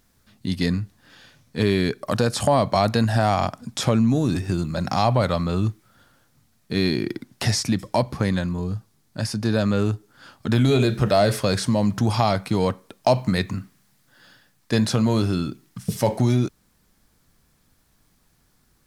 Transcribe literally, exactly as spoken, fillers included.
igen. Øh, og der tror jeg bare, at den her tålmodighed, man arbejder med, øh, kan slippe op på en eller anden måde. Altså det der med, og det lyder lidt på dig, Frederik, som om du har gjort op med den. Den tålmodighed for Gud.